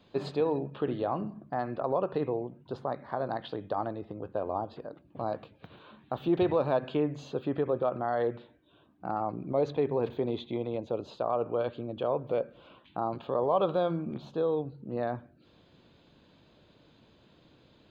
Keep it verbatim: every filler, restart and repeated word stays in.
is still pretty young, and a lot of people just like hadn't actually done anything with their lives yet. Like a few people had had kids, a few people had got married. Um, most people had finished uni and sort of started working a job, but um, for a lot of them, still, yeah.